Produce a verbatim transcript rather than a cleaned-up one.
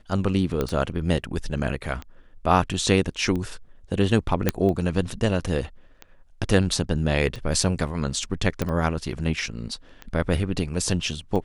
unbelievers are to be met with in America, but to say the truth, there is no public organ of infidelity. Attempts have been made by some governments to protect the morality of nations by prohibiting licentious books